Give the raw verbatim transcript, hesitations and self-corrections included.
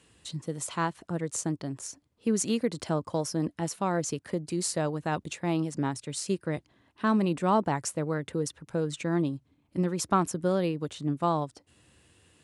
to this half-uttered sentence. He was eager to tell Coulson, as far as he could do so without betraying his master's secret, how many drawbacks there were to his proposed journey, and the responsibility which it involved.